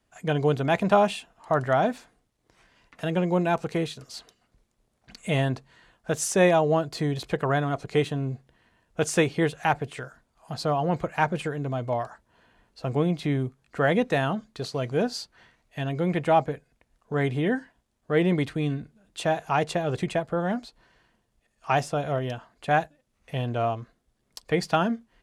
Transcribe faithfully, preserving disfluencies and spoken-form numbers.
I'm going to go into Macintosh, hard drive, and I'm going to go into applications. And let's say I want to just pick a random application. Let's say here's Aperture. So I want to put Aperture into my bar. So I'm going to drag it down just like this, and I'm going to drop it right here, right in between chat, iChat, or the two chat programs, iSight, or yeah, chat and um, FaceTime.